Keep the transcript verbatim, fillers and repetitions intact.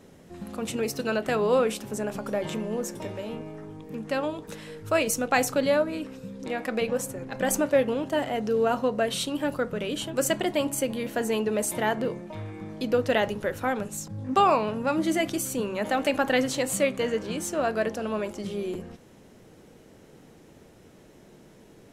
continua estudando até hoje, tá fazendo a faculdade de música também. Então, foi isso. Meu pai escolheu e eu acabei gostando. A próxima pergunta é do arroba Shinra Corporation. Você pretende seguir fazendo mestrado e doutorado em performance? Bom, vamos dizer que sim. Até um tempo atrás eu tinha certeza disso, agora eu tô no momento de